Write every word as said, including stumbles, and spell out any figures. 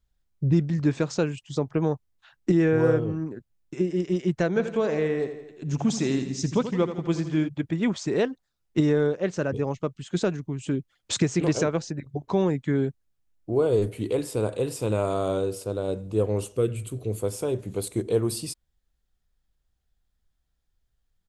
débile de faire ça, juste tout simplement. Et, Ouais. euh, et, et- et ta meuf, toi, elle- du coup, c'est c'est toi qui lui as proposé de, de payer ou c'est elle? Et euh, elle, ça la dérange pas plus que ça, du coup, ce- puisqu'elle sait que les Non, elle- serveurs, c'est des gros cons et que. ouais, et puis elle, ça la, elle, ça la, ça la dérange pas du tout qu'on fasse ça. Et puis parce que elle aussi,